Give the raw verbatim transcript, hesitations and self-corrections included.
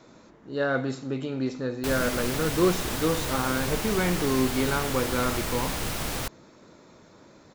Yeah, bus baking business. Yeah, like you know those those. Uh, have you went to Geylang Bazaar before?